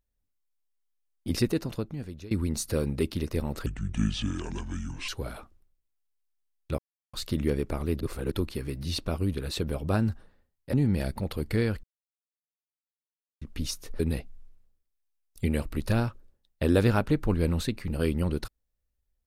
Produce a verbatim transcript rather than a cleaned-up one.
Il s'était entretenu avec Jay Winston dès qu'il était rentré du désert la veille au soir. Lorsqu'il lui avait parlé de Faloto qui avait disparu de la suburban, elle mais à contre-cœur qu'il piste tenait. Une heure plus tard, elle l'avait rappelé pour lui annoncer qu'une réunion de travail